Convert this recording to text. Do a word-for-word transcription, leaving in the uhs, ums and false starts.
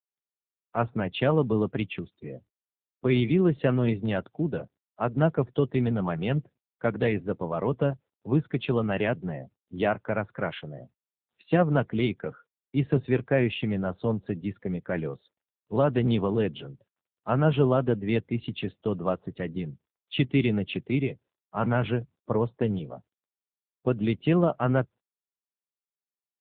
А сначала было предчувствие. Появилось оно из ниоткуда, однако в тот именно момент, когда из-за поворота выскочила нарядная, ярко раскрашенная, вся в наклейках и со сверкающими на солнце дисками колес, Лада Нива Legend. Она же Лада две тысячи сто двадцать один, четыре на четыре, она же просто Нива. Подлетела она